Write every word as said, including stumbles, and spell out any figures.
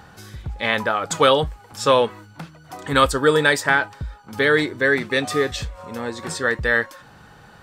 and uh, twill. So, you know, it's a really nice hat. Very, very vintage, you know, as you can see right there.